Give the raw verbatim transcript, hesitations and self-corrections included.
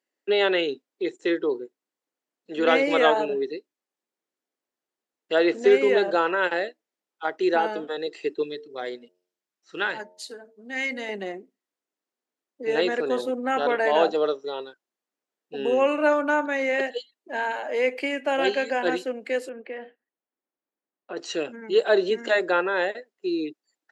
नहीं या नहीं स्त्री टू में जो राजकुमार राव की मूवी थी यार। स्त्री टू में गाना है आटी रात हाँ। मैंने खेतों में तू आई नहीं, सुना है? अच्छा नहीं नहीं नहीं ये नहीं मेरे को सुनना पड़ेगा। बहुत जबरदस्त गाना बोल रहा हूँ ना मैं, ये आ, एक ही तरह का गाना सुन के सुन के। अच्छा ये अरिजीत का एक गाना है कि